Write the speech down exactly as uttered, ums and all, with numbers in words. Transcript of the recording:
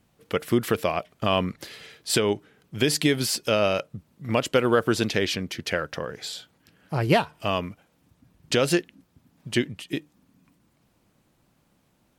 but food for thought. Um, so this gives uh, much better representation to territories. Uh, yeah. Um, does it do? It,